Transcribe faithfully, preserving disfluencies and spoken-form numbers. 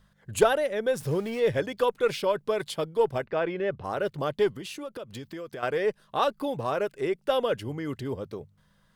જ્યારે M S ધોનીએ helicopter shot પર છગ્ગો ફટકારીને ભારત માટે વિશ્વ કપ જીત્યો ત્યારે આખું ભારત એકતામાં ઝૂમી ઉઠ્યું હતું.